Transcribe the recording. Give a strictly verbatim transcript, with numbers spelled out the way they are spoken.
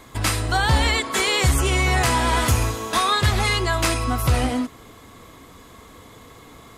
But this year I wanna hang out with my friends.